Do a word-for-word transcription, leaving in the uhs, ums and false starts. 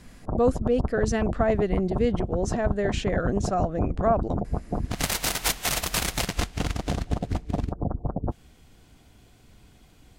Both bakers and private individuals have their share in solving the problem.